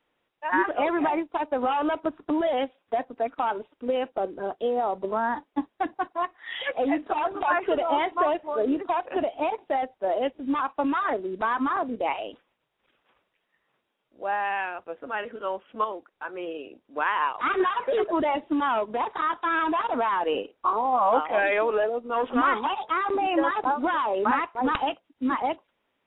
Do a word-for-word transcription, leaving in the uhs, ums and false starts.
Okay. Everybody's supposed to roll up a spliff. That's what they call a spliff, a L, blunt. And you talk to the ancestor. You talk to the ancestor. It's not for Marley, by Marley Day. Wow. For somebody who don't smoke, I mean, wow. I know people that smoke. That's how I found out about it. Oh, okay. Oh, let us know. My, I mean, my, right. My, my ex, my ex